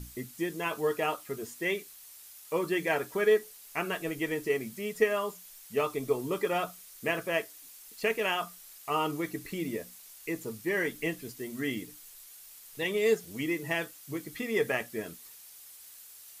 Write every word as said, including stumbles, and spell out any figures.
It did not work out for the state. O J got acquitted. I'm not going to get into any details. Y'all can go look it up. Matter of fact, check it out on Wikipedia. It's a very interesting read. Thing is, we didn't have Wikipedia back then.